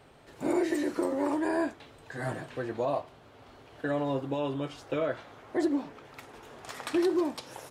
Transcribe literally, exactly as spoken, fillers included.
Oh, is it Corona? Corona. Where's your ball? Corona loves the ball as much as Thor. Where's the ball? Where's the ball?